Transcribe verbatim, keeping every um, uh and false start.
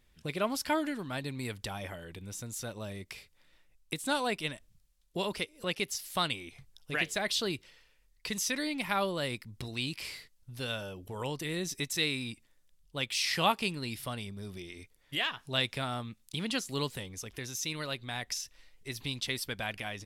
Like, it almost kind of reminded me of Die Hard in the sense that, like, it's not like an, well, okay, like, it's funny. Like, right. It's actually, considering how, like, bleak the world is, it's a, like, shockingly funny movie. Yeah. Like, um, even just little things. Like, there's a scene where, like, Max is being chased by bad guys,